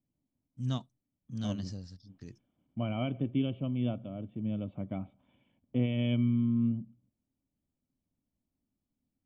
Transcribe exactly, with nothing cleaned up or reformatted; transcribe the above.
No, no, no Ok. es Assassin's Creed. Bueno, a ver, te tiro yo mi dato, a ver si me lo sacás. Em,